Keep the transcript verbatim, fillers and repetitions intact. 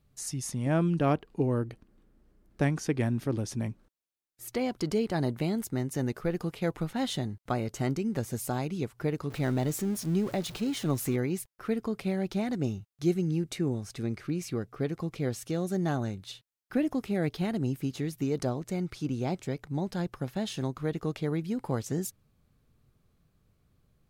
c c m dot org. Thanks again for listening. Stay up to date on advancements in the critical care profession by attending the Society of Critical Care Medicine's new educational series, Critical Care Academy, giving you tools to increase your critical care skills and knowledge. Critical Care Academy features the adult and pediatric multi-professional critical care review courses